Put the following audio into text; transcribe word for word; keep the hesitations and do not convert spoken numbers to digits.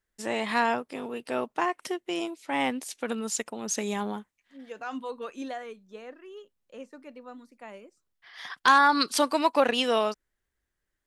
Dice, How can we go back to being friends? Pero no sé cómo se llama. Yo tampoco. ¿Y la de Jerry? ¿Eso qué tipo de música es? Um, son como corridos.